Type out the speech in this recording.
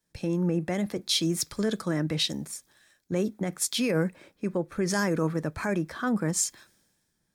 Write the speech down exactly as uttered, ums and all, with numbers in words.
Payne may benefit Xi's political ambitions. Late next year, he will preside over the party congress,